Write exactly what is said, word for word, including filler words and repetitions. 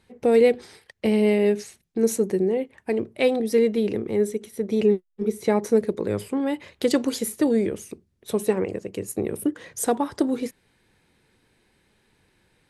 Böyle eee, nasıl denir? Hani en güzeli değilim, en zekisi değilim hissiyatına kapılıyorsun ve gece bu hisse uyuyorsun. Sosyal medyada geziniyorsun. Sabah da bu his